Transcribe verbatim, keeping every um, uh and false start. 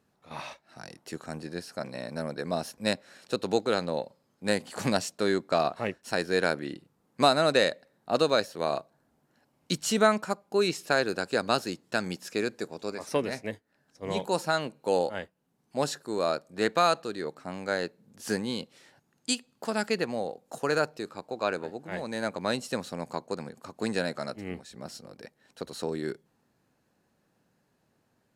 あ、はい、っていう感じですかね。なのでまあね、ちょっと僕らのね着こなしというか、はい、サイズ選び、まあなのでアドバイスは一番かっこいいスタイルだけはまず一旦見つけるってことですね。そうですね。そのにこさんこ、はい、もしくはレパートリーを考えずにいっこだけでもこれだっていう格好があれば、僕もねなんか毎日でもその格好でもかっこいいんじゃないかなと思いますので、うん、ちょっとそういう